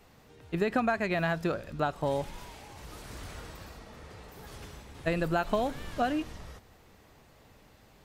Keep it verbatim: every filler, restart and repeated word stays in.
If they come back again, I have to black hole. Stay in the black hole, buddy.